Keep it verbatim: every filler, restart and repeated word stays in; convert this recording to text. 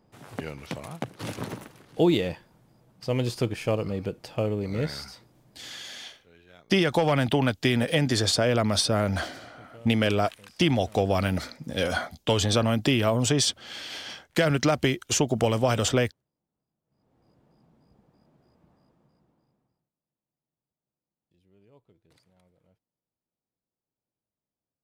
You on the fire? Oh yeah. Someone just took a shot at me, but totally missed. Tiia Kovanen tunnettiin entisessä elämässään nimellä Timo Kovanen. Toisin sanoen Tiia on siis käynyt läpi sukupuolenvaihdosleikkauksen.